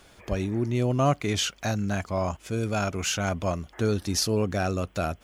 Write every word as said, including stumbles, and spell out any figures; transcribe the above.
Európai Uniónak, és ennek a fővárosában tölti szolgálatát.